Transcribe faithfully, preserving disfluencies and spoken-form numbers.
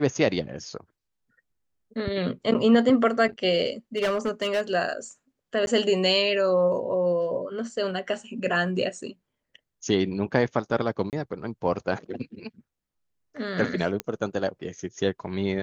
sí haría eso. Mm, en- y no te importa que, digamos, no tengas las, tal vez el dinero o, no sé, una casa grande así. Sí, nunca hay faltar la comida, pero no importa. Al Mm, final lo importante es la que sí, sí hay comida.